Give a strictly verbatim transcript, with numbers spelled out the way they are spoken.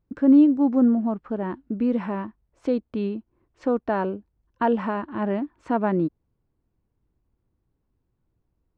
देंखोनि गुबुन महरफोरा बिरहा, चैती, चौताल, आल्हा आरो साबानी।